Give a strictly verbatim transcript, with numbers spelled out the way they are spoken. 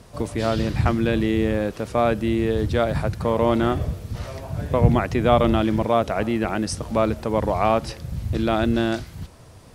في هذه الحملة لتفادي جائحة كورونا، رغم اعتذارنا لمرات عديدة عن استقبال التبرعات، إلا أن